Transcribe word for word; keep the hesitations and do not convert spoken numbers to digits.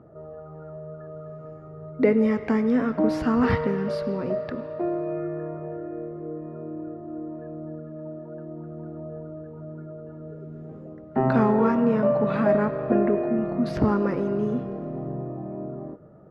Dan nyatanya aku salah dengan semua itu. Kawan yang kuharap mendukungku selama ini